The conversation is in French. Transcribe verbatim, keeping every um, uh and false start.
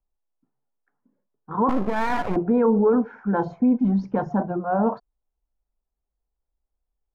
Hrothgar et Beowulf la suivent jusqu'à sa demeure.